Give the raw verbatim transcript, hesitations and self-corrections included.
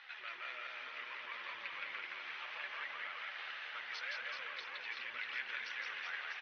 Bagi saya adalah menjadi bagian dari stereotype.